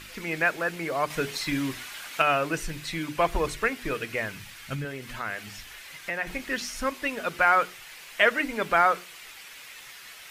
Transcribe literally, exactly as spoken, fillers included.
to me, and that led me also to uh, listen to Buffalo Springfield again a million times. And I think there's something about everything about